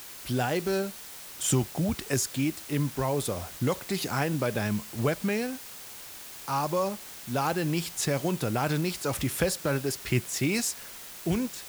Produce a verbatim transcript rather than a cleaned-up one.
bleibe so gut es geht im Browser. Log dich ein bei deinem Webmail, aber lade nichts herunter, lade nichts auf die Festplatte des P Cs und